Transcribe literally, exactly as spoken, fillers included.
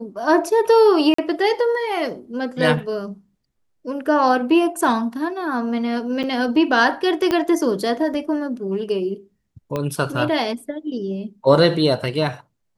अच्छा, तो ये पता है तुम्हें, क्या? मतलब उनका और भी एक सॉन्ग था ना, मैंने मैंने अभी बात करते करते सोचा था, देखो मैं भूल गई। कौन सा था? मेरा ऐसा ही है। और पिया था क्या?